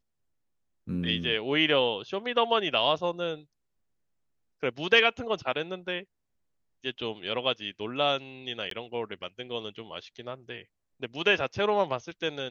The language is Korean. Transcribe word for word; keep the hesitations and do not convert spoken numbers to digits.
근데 이제 음, 오히려 쇼미더머니 나와서는 그래 무대 같은 건 잘했는데 이제 좀 여러 가지 논란이나 이런 거를 만든 거는 좀 아쉽긴 한데 근데 무대 자체로만 봤을 때는